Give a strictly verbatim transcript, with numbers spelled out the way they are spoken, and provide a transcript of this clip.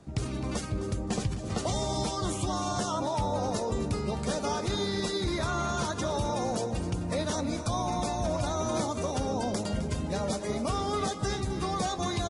Por su amor no quedaría yo, era mi corazón, y ahora que no la tengo la voy a